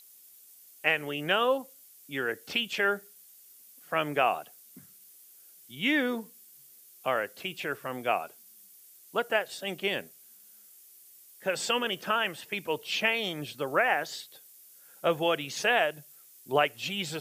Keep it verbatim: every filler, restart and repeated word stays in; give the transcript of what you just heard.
And we know you're a teacher from God. You are a teacher from God. Let that sink in. Because so many times people change the rest of what he said, like Jesus